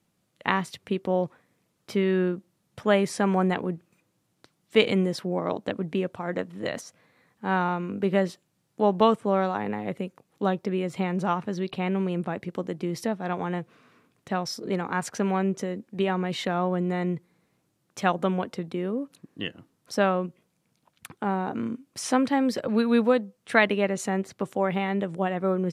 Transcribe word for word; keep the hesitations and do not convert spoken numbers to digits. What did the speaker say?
asked people to play someone that would fit in this world, that would be a part of this. Um, because, well, both Lorelai and I, I think, like to be as hands-off as we can when we invite people to do stuff. I don't want to tell, you know, ask someone to be on my show and then tell them what to do. Yeah. So um, sometimes we, we would try to get a sense beforehand of what everyone was